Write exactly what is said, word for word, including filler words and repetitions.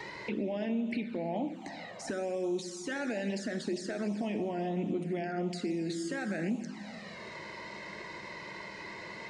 One people, so seven, essentially seven point one would round to seven.